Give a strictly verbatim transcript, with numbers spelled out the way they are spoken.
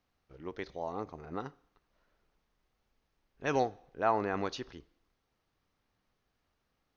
L'O P trois un quand même, hein. Mais bon, là on est à moitié prix.